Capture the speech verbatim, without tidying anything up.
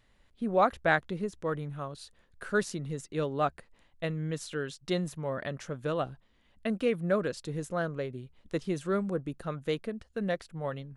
He walked back to his boarding house, cursing his ill luck and Messrs. Dinsmore and Travilla, and gave notice to his landlady that his room would become vacant the next morning.